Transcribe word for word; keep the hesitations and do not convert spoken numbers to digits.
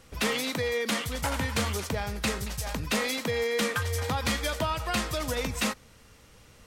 Baby, make we do the jungle skanking. Baby, I give you apart from the race.